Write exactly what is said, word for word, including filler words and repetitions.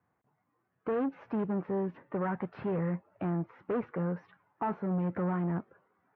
Dave Stevens' The Rocketeer and Space Ghost also made the lineup.